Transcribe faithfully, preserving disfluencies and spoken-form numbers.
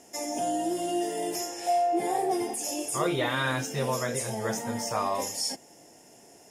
Oh yes, they've already undressed themselves.